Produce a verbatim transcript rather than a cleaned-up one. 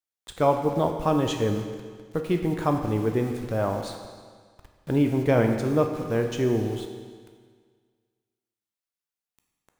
God would not punish him for keeping company with infidels, and even going to look at their jewels.